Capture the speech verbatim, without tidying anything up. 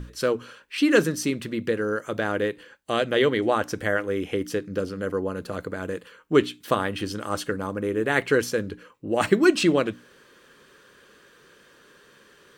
So she doesn't seem to be bitter about it. Uh, Naomi Watts apparently hates it and doesn't ever want to talk about it, which, fine, she's an Oscar-nominated actress, and why would she want to